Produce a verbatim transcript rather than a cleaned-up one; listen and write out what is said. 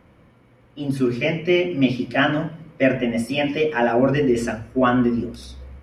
Insurgente mexicano perteneciente a la Orden de San Juan de Dios.